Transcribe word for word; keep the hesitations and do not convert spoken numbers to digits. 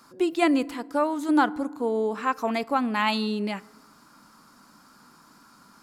बिगियाननि थाखोआव जुनारफोरखौ हाखावनायखौ आं नायनो